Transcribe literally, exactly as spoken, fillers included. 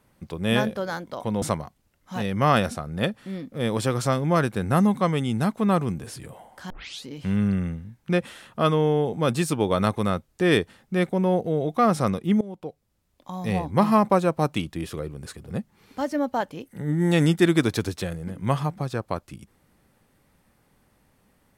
とね、なんとなんとこのお様、はい、えー、マーヤさんね、うん、えー、お釈迦さん生まれてなのかめに亡くなるんですよ。うん、で、あのーまあ、実母が亡くなって、でこのお母さんの妹、えー、マハパジャパティという人がいるんですけどね。パジャマパーティー、ね、似てるけどちょっと違うね。マハパジャパティ